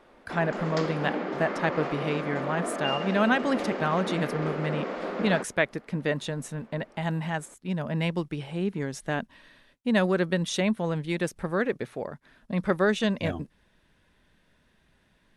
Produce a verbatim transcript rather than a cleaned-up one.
kind of promoting that, that type of behavior and lifestyle. You know, and I believe technology has removed many, you know, expected conventions and, and, and has, you know, enabled behaviors that, you know, would have been shameful and viewed as perverted before. I mean, perversion yeah. in